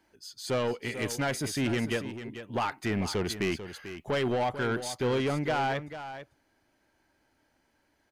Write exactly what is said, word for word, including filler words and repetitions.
So, so it's nice to see, nice him, to get see him get locked in, locked so to speak. In, so to speak. Quay Walker, Quay Walker, still a young still guy. Young guy.